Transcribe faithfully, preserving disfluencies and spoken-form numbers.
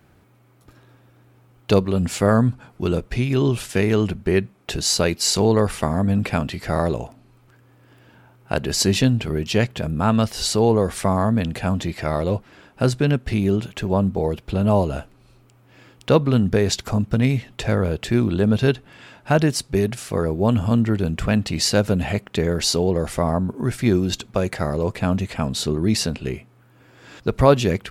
Dublin firm will appeal failed bid to site solar farm in County Carlow. A decision to reject a mammoth solar farm in County Carlow has been appealed to An Bord Pleanála. Dublin-based company Terra two Limited had its bid for a one hundred twenty-seven hectare solar farm refused by Carlow County Council recently. The project